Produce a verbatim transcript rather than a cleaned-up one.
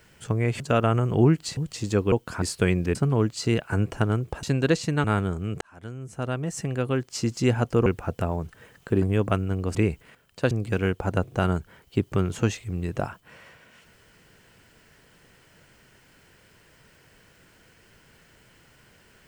성의 자라는 옳지 지적으로 그리스도인들은 옳지 않다는 신들의 신앙하는 다른 사람의 생각을 지지하도록 받아온 그리스도 받는 것이 자신결을 받았다는 기쁜 소식입니다.